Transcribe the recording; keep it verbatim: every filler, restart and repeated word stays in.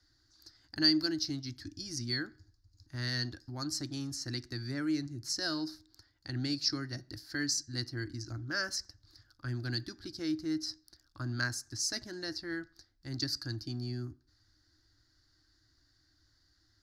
And I'm going to change it to easier. And once again, select the variant itself and make sure that the first letter is unmasked. I'm going to duplicate it, unmask the second letter, and just continue.